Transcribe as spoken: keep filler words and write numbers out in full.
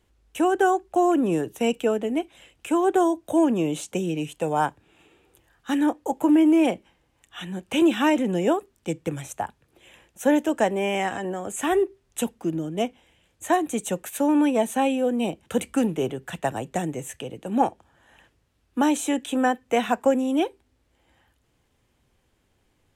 共同購入、生協でね、共同購入している人は、あのお米ね、あの手に入るのよって言ってました。それとかね、あの産直のね、産地直送の野菜をね、取り組んでいる方がいたんですけれども、毎週決まって箱にね、